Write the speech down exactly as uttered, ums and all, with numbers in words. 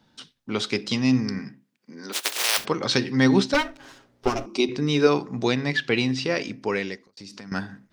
los que tienen los Apple, o sea, me gusta porque he tenido buena experiencia y por el ecosistema.